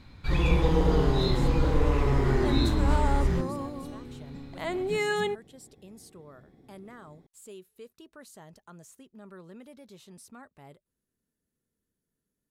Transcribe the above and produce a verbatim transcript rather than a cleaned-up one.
And you purchased in store. And now save fifty percent on the Sleep Number limited edition smart bed